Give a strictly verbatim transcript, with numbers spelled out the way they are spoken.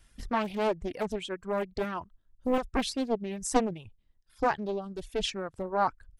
With my head the others are dragged down, who have preceded me in simony, flattened along the fissure of the rock,